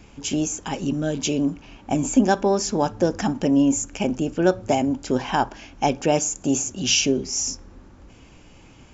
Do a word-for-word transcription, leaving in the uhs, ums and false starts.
technologies are emerging, and Singapore's water companies can develop them to help address these issues.